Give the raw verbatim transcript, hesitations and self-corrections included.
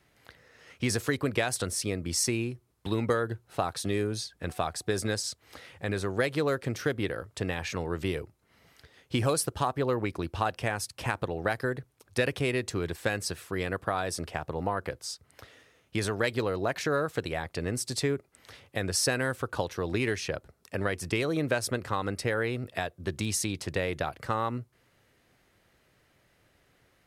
He's a frequent guest on C N B C, Bloomberg, Fox News, and Fox Business, and is a regular contributor to National Review. He hosts the popular weekly podcast Capitol Record, dedicated to a defense of free enterprise and capital markets. He is a regular lecturer for the Acton Institute and the Center for Cultural Leadership, and writes daily investment commentary at the d c today dot com.